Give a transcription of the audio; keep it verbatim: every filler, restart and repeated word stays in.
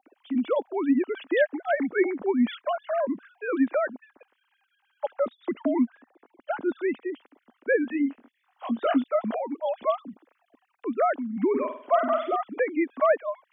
Kind zou voor je versterking einbringen voor die Spaß haben, ehrlich sagen. Auch das zu tun, das ist richtig, wenn Sie am Samstagmorgen aufwachen und sagen, nur noch zweimal schlafen, dann geht's weiter.